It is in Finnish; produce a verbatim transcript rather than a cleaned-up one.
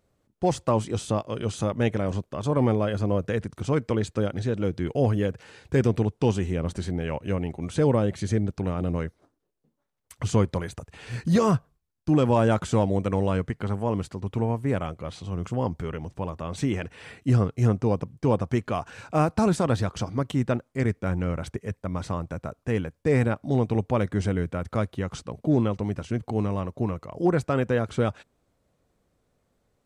postaus, jossa, jossa meikäläinen osoittaa sormella ja sanoo, että etitkö soittolistoja, niin sieltä löytyy ohjeet. Teitä on tullut tosi hienosti sinne jo, jo niin kuin seuraajiksi, sinne tulee aina noi soittolistat. Ja tulevaa jaksoa muuten ollaan jo pikkasen valmisteltu tulevan vieraan kanssa. Se on yksi vampyyri, mutta palataan siihen ihan, ihan tuota, tuota pikaa. Tämä oli sadas jakso. Mä kiitän erittäin nöyrästi, että mä saan tätä teille tehdä. Mulla on tullut paljon kyselyitä, että kaikki jaksot on kuunneltu. Mitäs nyt kuunnellaan? No kuunnelkaa uudestaan niitä jaksoja.